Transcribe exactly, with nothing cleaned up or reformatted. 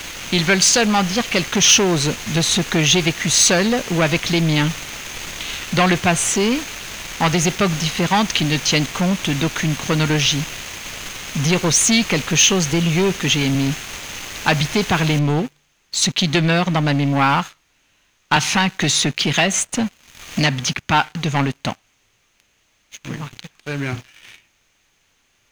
Ils veulent seulement dire quelque chose de ce que j'ai vécu seul ou avec les miens. Dans le passé, en des époques différentes qui ne tiennent compte d'aucune chronologie. Dire aussi quelque chose des lieux que j'ai aimés, habités par les mots, ce qui demeure dans ma mémoire, afin que ce qui reste n'abdique pas devant le temps. Très bien.